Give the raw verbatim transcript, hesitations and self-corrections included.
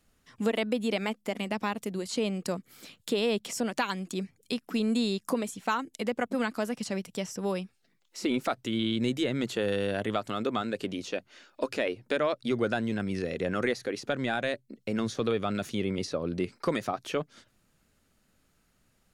vorrebbe dire metterne da parte duecento, che, che sono tanti, e quindi come si fa? Ed è proprio una cosa che ci avete chiesto voi. Sì, infatti nei D M c'è arrivata una domanda che dice: ok, però io guadagno una miseria, non riesco a risparmiare e non so dove vanno a finire i miei soldi, come faccio?